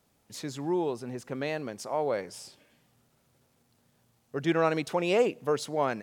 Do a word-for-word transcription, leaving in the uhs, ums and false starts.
It's his rules and his commandments always. Or Deuteronomy twenty-eight, verse one.